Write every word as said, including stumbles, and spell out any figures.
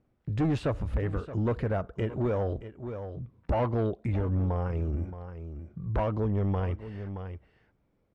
do yourself a favor, look it up. It will, it will boggle your mind, boggle your mind.